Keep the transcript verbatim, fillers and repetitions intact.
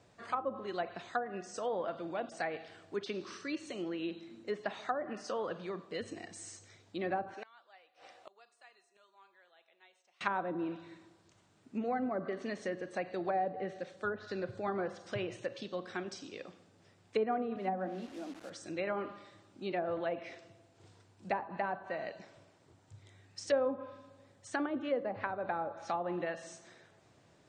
probably like the heart and soul of a website, which increasingly is the heart and soul of your business. You know, that's not like a website is no longer like a nice to have. I mean, more and more businesses, it's like the web is the first and the foremost place that people come to you. They don't even ever meet you in person. They don't, you know, like, that. that's it. So some ideas I have about solving this.